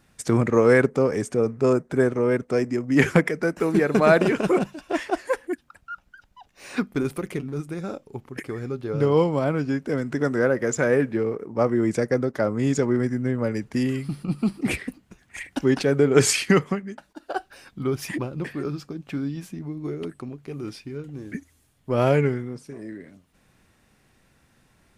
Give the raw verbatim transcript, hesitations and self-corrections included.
Esto es un Roberto, esto es dos, tres Roberto. Ay, Dios mío, acá está todo mi armario. ¿Pero es porque él los deja o porque vos se los llevas? No, mano, yo literalmente cuando voy a la casa de él, yo, papi, voy sacando camisa, voy metiendo mi maletín, voy echando lociones. Los, mano, pero eso es conchudísimo, weón. ¿Cómo que lociones? Mano, no sé, weón.